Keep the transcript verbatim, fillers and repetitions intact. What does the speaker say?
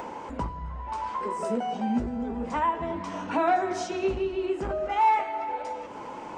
'Cause if you haven't heard, she's a